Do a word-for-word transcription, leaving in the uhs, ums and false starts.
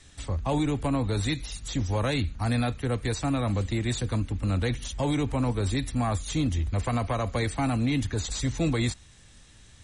Ao ireo mpanao gazety tsy voaray any anaty toeram-piasana raha mba te resaka amin'ny tompona andraikitra. Ao ireo mpanao gazety mahazo tsindry na fanaparam-pahefana amin'ny endrika sy fomba izy